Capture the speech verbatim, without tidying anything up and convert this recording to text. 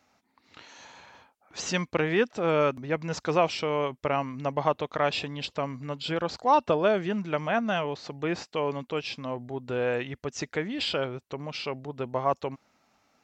Всім привіт. Е, Я б не сказав, що прям набагато краще, ніж там Node.js-розклад, але він для мене особисто ну, точно буде і поцікавіше, тому що буде багато